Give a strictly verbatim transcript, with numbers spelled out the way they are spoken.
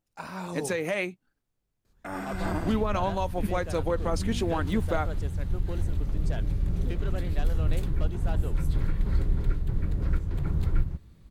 Ow. and say, hey, we want an unlawful flight to avoid prosecution warrant. U F A P.